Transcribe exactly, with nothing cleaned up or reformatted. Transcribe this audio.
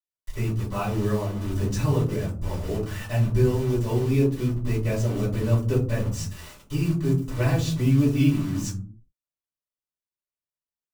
Think if I were under the telegraph pole, and Bill with only a toothpick as a weapon of defense, he could thrash me with ease.